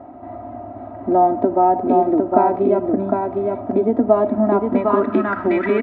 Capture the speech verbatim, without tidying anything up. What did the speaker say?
ਲਾਉਣ ਤੋਂ ਬਾਅਦ ਇਹ ਲੁੱਕ ਆ ਗਈ ਆਪਣੀ ਇਹਦੇ ਤੋਂ ਬਾਅਦ ਹੁਣ ਆਪਣੇ ਕੋਲ ਇੱਕ ਹੋਰ